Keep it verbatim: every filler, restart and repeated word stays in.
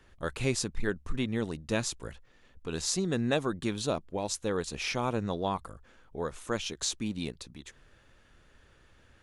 Our case appeared pretty nearly desperate, but a seaman never gives up whilst there is a shot in the locker or a fresh expedient to be tried.